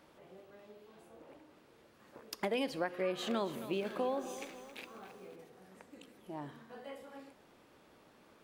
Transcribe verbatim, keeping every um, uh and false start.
I think it's recreational vehicles. Yeah.